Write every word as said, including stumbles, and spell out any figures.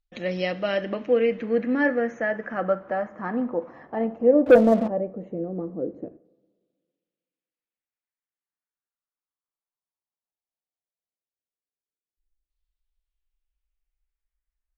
રહ્યા બાદ બપોરે ધોધમાર વરસાદ ખાબકતા સ્થાનિકો અને ખેડૂતોમાં ભારે ખુશીનો માહોલ છે.